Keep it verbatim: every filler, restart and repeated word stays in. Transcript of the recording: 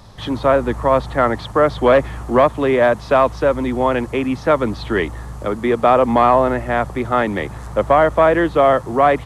Side of the Crosstown Expressway, roughly at South seventy-one and eighty-seventh Street. That would be about a mile and a half behind me. The firefighters are right